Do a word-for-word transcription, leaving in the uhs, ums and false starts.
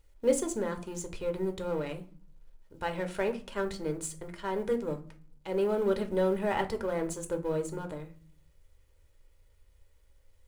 Missus Matthews appeared in the doorway. By her frank countenance and kindly look, anyone would have known her at a glance as the boy's mother.